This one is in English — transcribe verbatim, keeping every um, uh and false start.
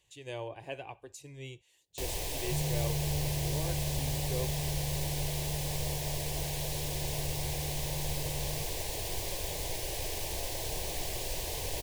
You know, I had the opportunity just a few days ago in New York to go.